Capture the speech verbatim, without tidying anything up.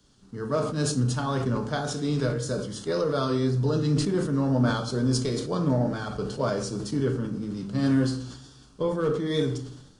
Your roughness, metallic, and opacity that are set through scalar values, blending two different normal maps, or in this case one normal map but twice with two different U V panners over a period of